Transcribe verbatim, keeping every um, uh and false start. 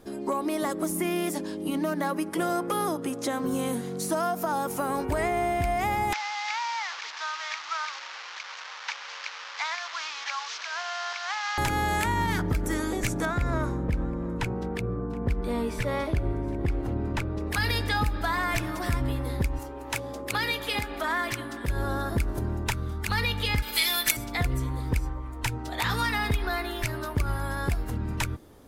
Roll me like we're Caesar, you know now we global, bitch, I'm here. So far from where we coming from, and we don't stop until it's done. They say money don't buy you happiness, money can't buy you love, money can't fill this emptiness, but I want all the money in the world.